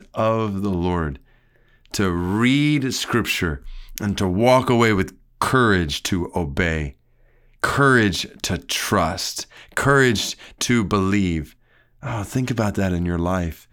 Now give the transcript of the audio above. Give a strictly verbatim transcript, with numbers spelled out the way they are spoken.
of the Lord, to read Scripture and to walk away with courage to obey, courage to trust, courage to believe. Oh, think about that in your life.